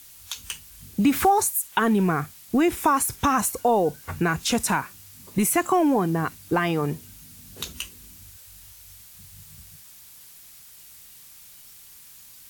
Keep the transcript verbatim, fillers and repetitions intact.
The first animal wey fast pass all na cheetah. The second one na lion.